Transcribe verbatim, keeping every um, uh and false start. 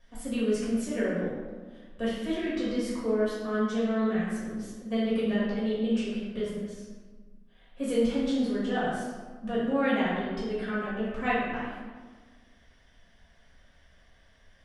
Capacity was considerable, but fitter to discourse on general maxims than to conduct any intricate business. His intentions were just, but more adapted to the conduct of private life.